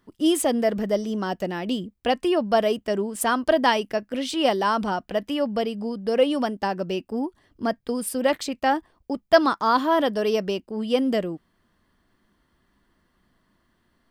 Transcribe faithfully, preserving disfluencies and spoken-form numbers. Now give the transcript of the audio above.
ಈ ಸಂದರ್ಭದಲ್ಲಿ ಮಾತನಾಡಿ, ಪ್ರತಿಯೊಬ್ಬ ರೈತರು ಸಾಂಪ್ರದಾಯಿಕ ಕೃಷಿಯ ಲಾಭ ಪ್ರತಿಯೊಬ್ಬರಿಗೂ ದೊರೆಯುವಂತಾಗಬೇಕು ಮತ್ತು ಸುರಕ್ಷಿತ, ಉತ್ತಮ ಆಹಾರ ದೊರೆಯಬೇಕು ಎಂದರು.